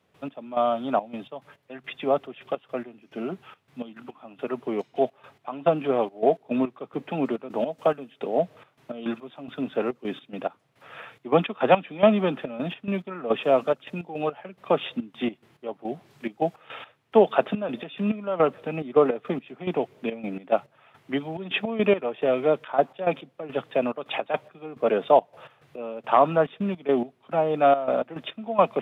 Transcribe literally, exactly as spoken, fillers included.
그런 전망이 나오면서 엘피지와 도시가스 관련주들 뭐 일부 강세를 보였고 방산주하고 곡물가 급등 우려로 농업 관련주도 일부 상승세를 보였습니다. 이번 주 가장 중요한 이벤트는 십육 일 러시아가 침공을 할 것인지 여부, 그리고 또 같은 날 이제 십육 일 날 발표되는 일월 에프오엠씨 회의록 내용입니다. 미국은 십오 일에 러시아가 가짜 깃발 작전으로 자작극을 벌여서 다음 날 십육 일에 우크라이나를 침공할 것이다.